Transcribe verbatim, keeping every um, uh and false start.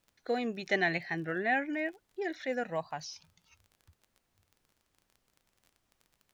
coinvitan a Alejandro Lerner y Alfredo Rojas.